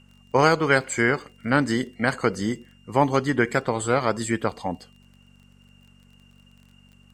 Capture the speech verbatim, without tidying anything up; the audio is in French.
Horaires d'ouverture: lundi, mercredi, vendredi de quatorze heures à dix-huit heures trente.